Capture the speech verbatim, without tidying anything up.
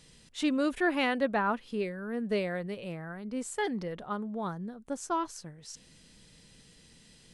She moved her hand about here and there in the air and descended on one of the saucers.